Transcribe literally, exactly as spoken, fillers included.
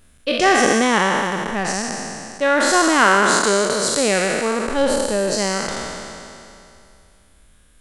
It doesn't matter. There are some hours still to spare before the post goes out.